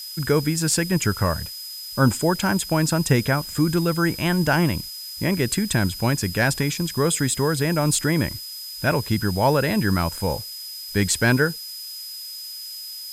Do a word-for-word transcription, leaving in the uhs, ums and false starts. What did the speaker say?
Go Visa Signature Card. Earn four times points on takeout, food delivery, and dining. And get two times points at gas stations, grocery stores, and on streaming. That'll keep your wallet and your mouth full. Big spender?